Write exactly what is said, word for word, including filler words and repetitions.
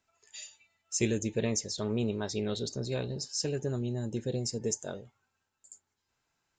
Si las diferencias son mínimas y no sustanciales, se les denomina diferencias de estado.